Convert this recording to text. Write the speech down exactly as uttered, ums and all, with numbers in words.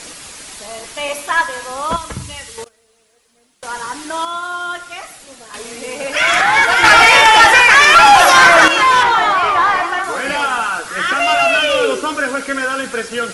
certeza de dónde duermen todas las noches su baile. Buenas, ¿están mal hablando de los hombres o es que me da la impresión?